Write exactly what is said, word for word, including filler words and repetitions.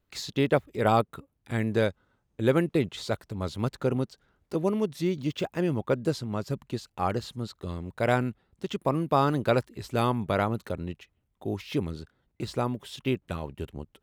State of Iraq and the لیونٹٕچ سخت مذمت کٔرمٕژ تہٕ ووٚنمُت زِ یہِ چھِ امہِ مُقدس مذہب کِس آڑس منٛز کٲم کران تہٕ چھِ پنُن پان غلط اسلام برآمد کرنٕچ کوٗششہِ منٛز اسلامک سٹیٹ ناو دِیُتمُت۔